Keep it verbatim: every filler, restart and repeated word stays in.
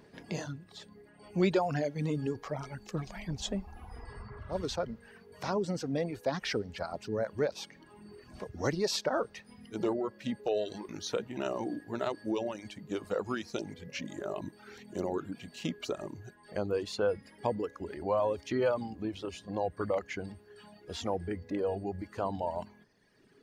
And we don't have any new product for Lansing. All of a sudden, thousands of manufacturing jobs were at risk. But where do you start? There were people who said, you know, we're not willing to give everything to G M in order to keep them. And they said publicly, well, if G M leaves us to no production, it's no big deal. We'll become a